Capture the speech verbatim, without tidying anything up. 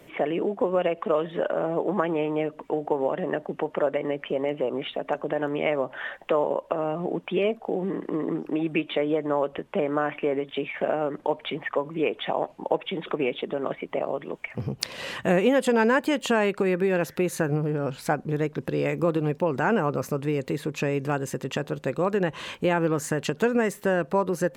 ugovore kroz uh, umanjenje ugovorene kupoprodajne cijene zemljišta. Tako da nam je evo to uh, u tijeku i bit će jedno od tema sljedećih uh, općinskog vijeća. Općinsko vijeće donosi te odluke. Uh-huh. E, inače na natječaj koji je bio raspisan, sad bi rekli prije godinu i pol dana, odnosno dvije tisuće dvadeset četvrte godine, javilo se četrnaest poduzetnika